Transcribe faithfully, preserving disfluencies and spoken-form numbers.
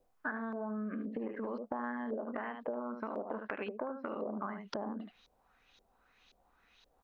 Um, si les gustan los gatos o otros perritos o no están.